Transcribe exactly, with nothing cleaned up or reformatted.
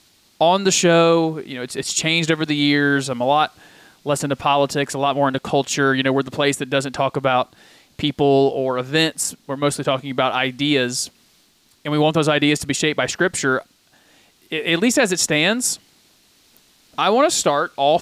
on the show. You know, it's it's changed over the years. I'm a lot less into politics, a lot more into culture. You know, we're the place that doesn't talk about people or events. We're mostly talking about ideas, and we want those ideas to be shaped by Scripture. It, at least as it stands, I want to start all